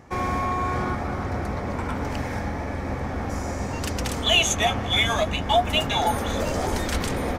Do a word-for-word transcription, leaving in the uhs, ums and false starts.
Please step clear of the opening doors.